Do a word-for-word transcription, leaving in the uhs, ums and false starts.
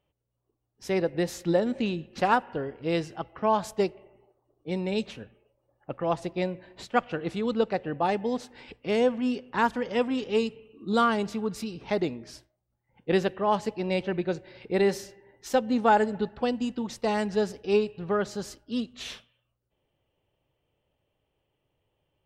say that this lengthy chapter is acrostic in nature, acrostic in structure. If you would look at your Bibles, every after every eight lines, you would see headings. It is acrostic in nature because it is subdivided into twenty-two stanzas, eight verses each.